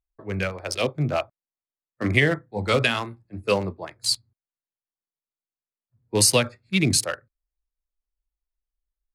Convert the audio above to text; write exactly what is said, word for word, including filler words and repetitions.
window has opened up. From here, we'll go down and fill in the blanks. We'll select Heating Start.